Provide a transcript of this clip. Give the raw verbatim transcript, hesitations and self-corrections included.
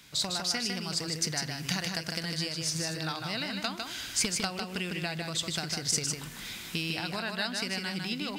solar cell hemos eletricidade thare kata energia residual lá ela então ser taula prioridade do hospital ser selo e agora dão ser na dini o